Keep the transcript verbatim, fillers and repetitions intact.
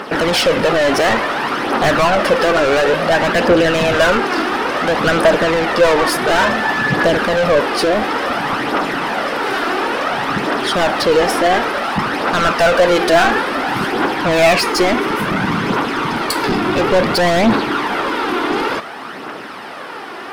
তাড়াতাড়ি সেদ্ধ হয়ে যায় এবং খেতে ভালো লাগে। ঢাকাটা তুলে নিয়ে এলাম, দেখলাম তরকারির কি অবস্থা। তরকারি হচ্ছে সব ঠিক আছে, আমার তরকারিটা হয়ে আসছে। এ পর্যায়ে